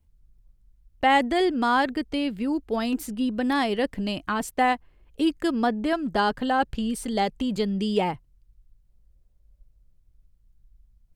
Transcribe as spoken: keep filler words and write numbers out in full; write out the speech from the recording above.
पैदल मार्ग ते व्यू पाँइट्स गी बनाए रक्खने आस्तै इक मध्यम दाखला फीस लैती जंदी ऐ।